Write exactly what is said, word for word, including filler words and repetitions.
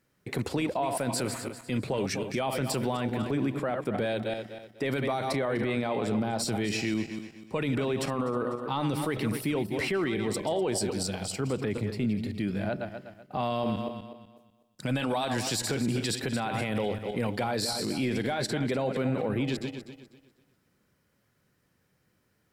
A complete offensive implosion. The offensive line completely crapped the bed. David Bakhtiari being out was a massive issue. Putting Billy Turner on the freaking field, period, was always a disaster, but they continued to do that. Um, and then Rodgers just couldn't, he just could not handle, you know, guys, either the guys couldn't get open or he just...